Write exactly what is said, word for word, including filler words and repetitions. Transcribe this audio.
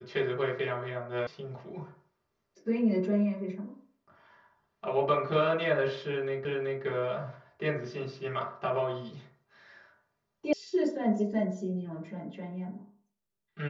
确实会非常非常的辛苦。所以你的专业是什么？啊，我本科念的是那个那个电子信息嘛，大报 E。是算计算机那种专专业吗？嗯，